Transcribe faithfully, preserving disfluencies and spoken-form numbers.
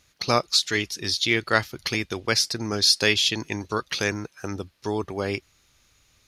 Clark Street is geographically the westernmost station in Brooklyn and the Broadway.